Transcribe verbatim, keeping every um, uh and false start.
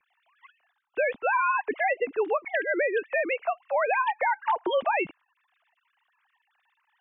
What character made this make up for that? I got a couple of ice.